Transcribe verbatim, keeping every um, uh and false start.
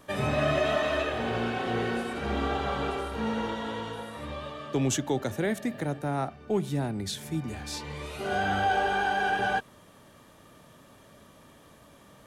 Το μουσικό καθρέφτη κρατά ο Γιάννης Φίλιας.